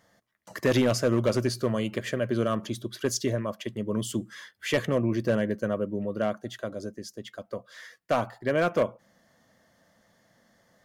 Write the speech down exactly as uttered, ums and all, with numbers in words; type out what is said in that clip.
kteří na serveru Gazetisto mají ke všem epizodám přístup s předstihem a včetně bonusů. Všechno důležité najdete na webu modrák tečka gazetis tečka to. Tak, jdeme na to.